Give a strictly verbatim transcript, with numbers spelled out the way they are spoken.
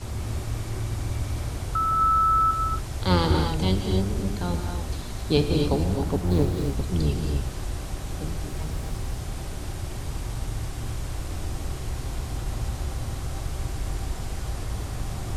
À tháng không. Vậy thì cũng cũng nhiều cũng nhiều.